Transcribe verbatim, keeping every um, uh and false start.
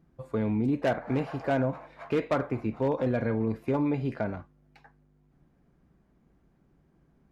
Fue un militar mexicano que participó en la Revolución Mexicana.